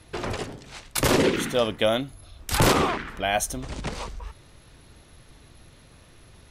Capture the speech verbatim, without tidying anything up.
Still have a gun. Blast him.